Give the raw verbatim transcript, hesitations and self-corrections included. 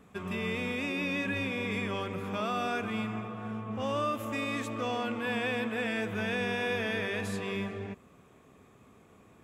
Τήριον χάριν όφθης τον ενεδέσιν